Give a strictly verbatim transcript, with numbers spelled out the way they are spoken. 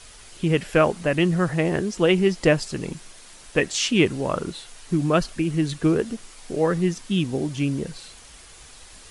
He had felt that in her hands lay his destiny, that she it was who must be his good or his evil genius.